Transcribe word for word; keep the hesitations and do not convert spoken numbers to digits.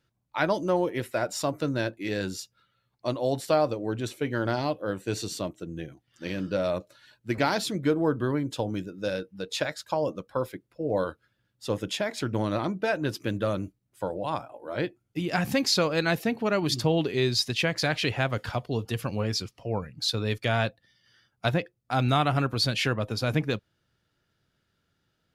I don't know if that's something that is an old style that we're just figuring out, or if this is something new. And uh, the guys from Good Word Brewing told me that the, the Czechs call it the perfect pour. So if the Czechs are doing it, I'm betting it's been done for a while, right? Yeah, I think so. And I think what I was told is the Czechs actually have a couple of different ways of pouring. So they've got, I think, I'm not one hundred percent sure about this. I think that